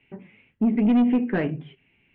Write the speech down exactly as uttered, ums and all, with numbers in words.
insignificante.